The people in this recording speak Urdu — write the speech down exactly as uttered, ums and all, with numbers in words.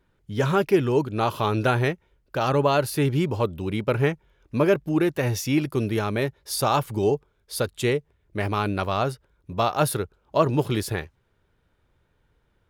یہاں کے لوگ ناخواندہ ہیں، کاروبار سے بھی بہت دوری پر ہیں، مگر پورے تحصیل کندیا میں صاف گو، سچے، مہمان نواز، با اثر اور مخلص ہیں۔